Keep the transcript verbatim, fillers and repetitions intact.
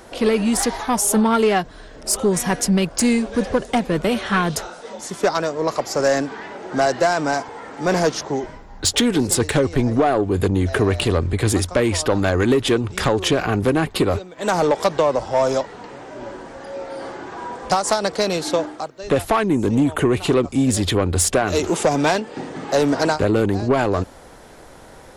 Killer used across Somalia. Schools had to make do with whatever they had. Students are coping well with the new curriculum because it's based on their religion, culture and vernacular. They're finding the new curriculum easy to understand. They're learning well.